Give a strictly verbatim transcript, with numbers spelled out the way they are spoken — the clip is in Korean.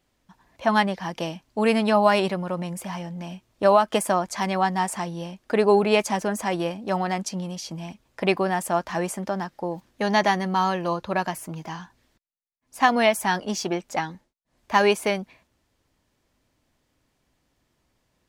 평안히 가게. 우리는 여호와의 이름으로 맹세하였네. 여호와께서 자네와 나 사이에 그리고 우리의 자손 사이에 영원한 증인이시네. 그리고 나서 다윗은 떠났고 요나단은 마을로 돌아갔습니다. 사무엘상 이십일 장. 다윗은